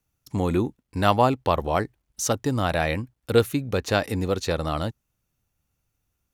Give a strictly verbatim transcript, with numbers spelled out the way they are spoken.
മോലു, നവാൽ പർവാൾ, സത്യനാരായൺ, റഫീഖ് ബച്ച എന്നിവർ ചേർന്നാണ്